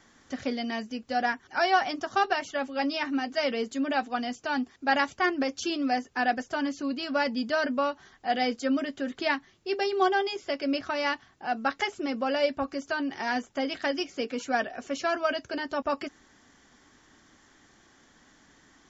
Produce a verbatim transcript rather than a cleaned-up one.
خیلی نزدیک داره. آیا انتخاب اشرف غنی احمدزی رئیس جمهور افغانستان به رفتن به چین و عربستان سعودی و دیدار با رئیس جمهور ترکیه این به این معنا نیست که میخواد به قسم بالای پاکستان از طریق از یک سه کشور فشار وارد کنه تا پاکستان